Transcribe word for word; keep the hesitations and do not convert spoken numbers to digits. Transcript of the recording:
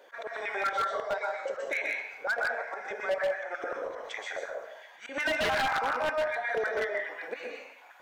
చుట్టి దానికి ప్రతిపై చేశారు. ఈ విధంగా